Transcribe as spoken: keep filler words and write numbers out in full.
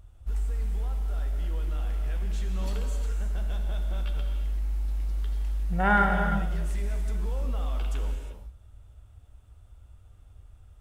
The same blood type, you and I. Haven't you noticed? Nah. I guess you have to go now, Artyom.